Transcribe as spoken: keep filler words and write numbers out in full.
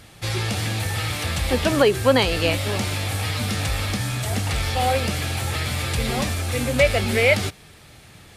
좀 더 이쁘네 이게. Sorry, you know, when you make a dress,